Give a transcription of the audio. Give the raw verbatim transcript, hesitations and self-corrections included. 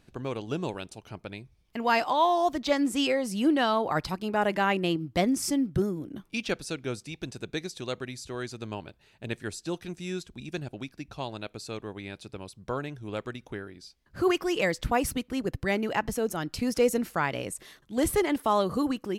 to promote a limo rental company. And why all the Gen Zers you know are talking about a guy named Benson Boone. Each episode goes deep into the biggest celebrity stories of the moment. And if you're still confused, we even have a weekly call-in episode where we answer the most burning celebrity queries. Who Weekly airs twice weekly with brand new episodes on Tuesdays and Fridays. Listen and follow Who Weekly